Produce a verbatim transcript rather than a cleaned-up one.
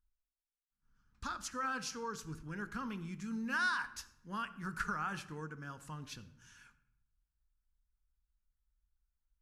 Pop's Garage Doors, with winter coming, you do not want your garage door to malfunction.